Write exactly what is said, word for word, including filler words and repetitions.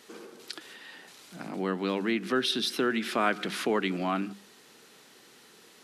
uh, where we'll read verses thirty-five to forty-one.